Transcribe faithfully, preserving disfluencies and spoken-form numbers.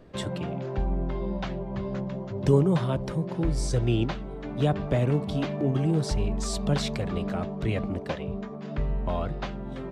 झुके, दोनों हाथों को जमीन या पैरों की उंगलियों से स्पर्श करने का प्रयत्न करें और